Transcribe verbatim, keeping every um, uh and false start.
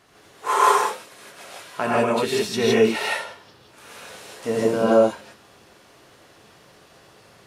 I know it's just Jake. And, uh,